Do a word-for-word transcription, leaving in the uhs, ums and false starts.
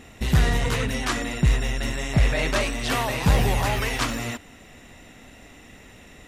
Hey, baby, jump, homie.